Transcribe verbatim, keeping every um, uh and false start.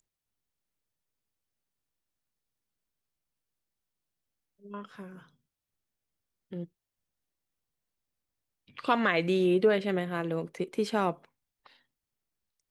ว่าค่ะอืมความหมายดีด้วยใช่ไหมคะหรือที่ที่ชอบ